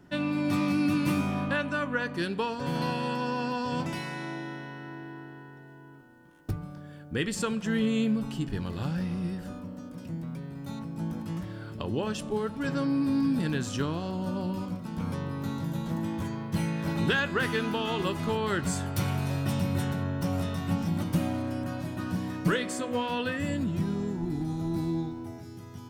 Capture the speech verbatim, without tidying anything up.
And the wrecking ball. Maybe some dream will keep him alive, a washboard rhythm in his jaw. That wrecking ball of chords breaks a wall in you.